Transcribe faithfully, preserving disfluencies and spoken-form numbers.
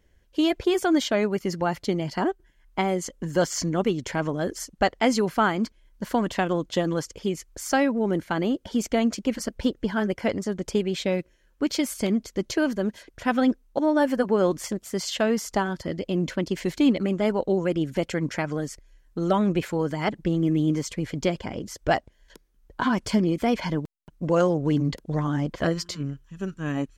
He appears on the show with his wife Janetta as the Snobby Travellers, but as you'll find, the former travel journalist, he's so warm and funny, he's going to give us a peek behind the curtains of the T V show, which has sent the two of them travelling all over the world since the show started in twenty fifteen. I mean, they were already veteran travellers long before that, being in the industry for decades. But oh, I tell you, they've had a whirlwind ride, those two. Mm, haven't they?